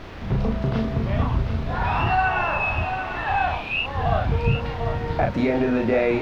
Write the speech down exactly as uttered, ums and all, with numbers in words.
At the end of the day,